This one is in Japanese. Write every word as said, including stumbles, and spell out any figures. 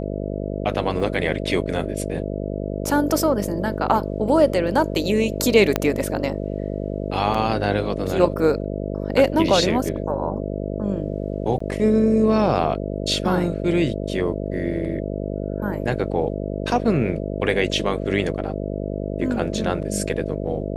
頭の中にある記憶なんですね。ちゃんとそうですね、なんかあ覚えてるなって言い切れるっていうんですかね。ああ、なるほどな記るほど。憶えなんかありますか？うん。僕は一はい番古い記憶、はいなんかこう、多分これが一番古いのかなっていうう感じなんんですけれども、